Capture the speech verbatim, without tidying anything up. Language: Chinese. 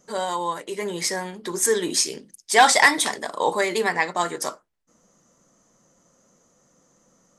和我一个女生独自旅行，只要是安全的，我会立马拿个包就走。